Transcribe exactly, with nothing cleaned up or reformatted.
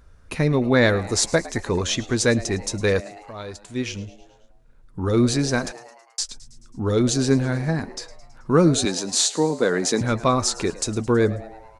became aware of the spectacle she presented to their surprised vision. Roses at her breast, roses in her hat, roses and strawberries in her basket to the brim.